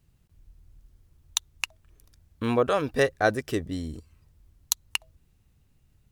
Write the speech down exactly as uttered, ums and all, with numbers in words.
Mbɔdɔmpɛ adze kabii.